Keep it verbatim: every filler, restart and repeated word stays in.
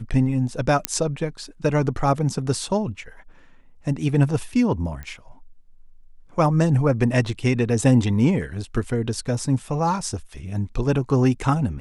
opinions about subjects that are the province of the soldier, and even of the field marshal, while men who have been educated as engineers prefer discussing philosophy and political economy.